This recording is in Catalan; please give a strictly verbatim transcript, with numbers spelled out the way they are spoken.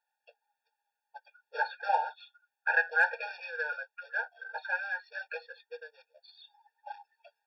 Les flors, a recordar que aquest llibre de lectura es fan en el seu que s'espera d'elles.